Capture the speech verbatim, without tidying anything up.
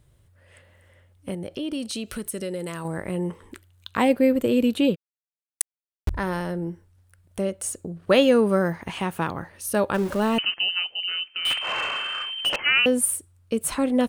And the A D G puts it in an hour, and I agree with the A D G. Um, that's way over a half hour. So I'm glad, because it's hard enough